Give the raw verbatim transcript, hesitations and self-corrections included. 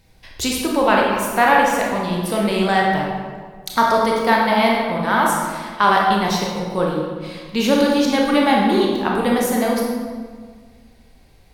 Přistupovali a starali se o něj co nejlépe. A to teďka nejen o nás, ale i naše okolí. Když ho totiž nebudeme mít a budeme se neustále